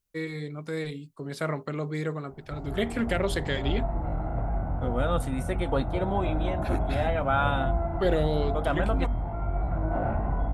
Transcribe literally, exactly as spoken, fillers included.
eh, no te dé y comienza a romper los vidrios con la pistola, ¿tú crees que el carro se caería? Pues bueno, si dice que cualquier movimiento que haga va... Pero... Porque a menos que...